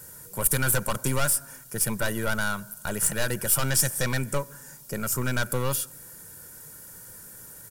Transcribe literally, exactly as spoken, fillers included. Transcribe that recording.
cuestiones deportivas que siempre ayudan a, a aligerar y que son ese cemento que nos unen a todos